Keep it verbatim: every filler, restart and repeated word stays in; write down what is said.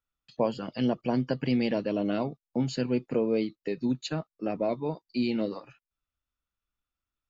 Disposa, en la planta primera de la nau, un servei proveït de dutxa, lavabo i inodor.